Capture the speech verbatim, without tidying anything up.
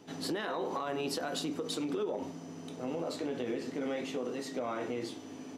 So now I need to actually put some glue on, and what that's going to do is it's going to make sure that this guy is